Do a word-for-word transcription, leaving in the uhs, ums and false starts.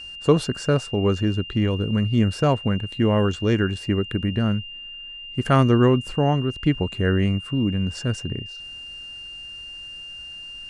So successful was his appeal that when he himself went a few hours later to see what could be done, he found the road thronged with people carrying food and necessities.